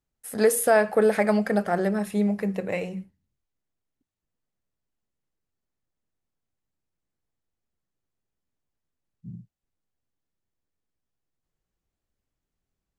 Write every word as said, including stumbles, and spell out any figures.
لسه كل حاجة ممكن اتعلمها فيه ممكن تبقى ايه.